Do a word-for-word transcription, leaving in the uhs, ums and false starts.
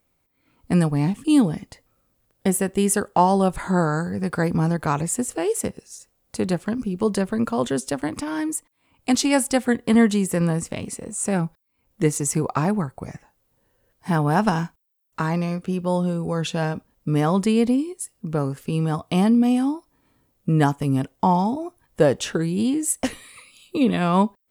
And the way I feel it is that these are all of her, the Great Mother Goddess's faces to different people, different cultures, different times. And she has different energies in those faces. So this is who I work with. However, I know people who worship male deities, both female and male, nothing at all, the trees, you know,